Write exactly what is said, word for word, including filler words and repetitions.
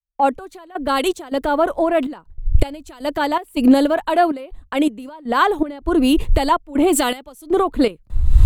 Auto चालक गाडी चालकावर ओरडला. त्याने चालकाला सिग्नलवर अडवले आणि दिवा लाल होण्यापूर्वी त्याला पुढे जाण्यापासून रोखले.